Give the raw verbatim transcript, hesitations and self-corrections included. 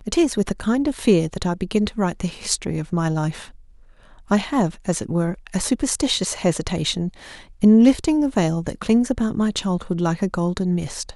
It is with a kind of fear that I begin to write the history of my life. I have, as it were, a superstitious hesitation in lifting the veil that clings about my childhood like a golden mist.